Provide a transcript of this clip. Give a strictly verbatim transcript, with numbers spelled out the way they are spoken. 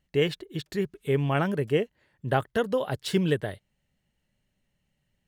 Test strip ᱮᱢ ᱢᱟᱲᱟᱝ ᱨᱮᱜᱮ doctor ᱫᱚ ᱟᱹᱪᱷᱤᱢ ᱞᱮᱫᱟᱭ ᱾